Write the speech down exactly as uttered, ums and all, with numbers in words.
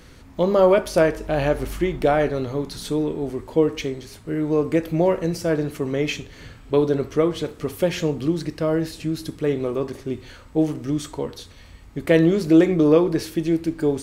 On my website I have a free guide on how to solo over chord changes, where you will get more inside information about an approach that professional blues guitarists use to play melodically over blues chords. You can use the link below this video to go